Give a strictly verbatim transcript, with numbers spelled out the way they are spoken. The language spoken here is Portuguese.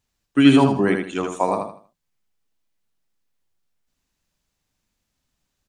Prison Break, já ouviu falar?